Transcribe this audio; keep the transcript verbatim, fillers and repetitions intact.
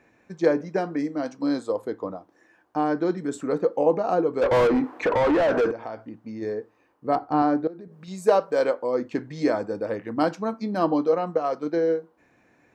جدیدم به این مجموعه اضافه کنم، اعدادی به صورت آب علاوه آی که آی عدد حقیقیه و اعداد بی ضرب در آی که بی عدد حقیقی. مجبورم این نمادارم به اعداد